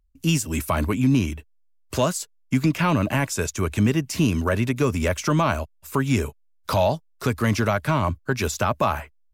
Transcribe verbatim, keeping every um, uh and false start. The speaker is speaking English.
Easily find what you need. Plus, you can count on access to a committed team ready to go the extra mile for you. Call, click Grainger dot com, or just stop by.